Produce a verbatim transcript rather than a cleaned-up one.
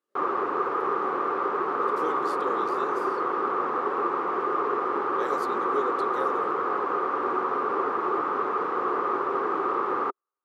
The point of the story is this. Ahaz and the widow together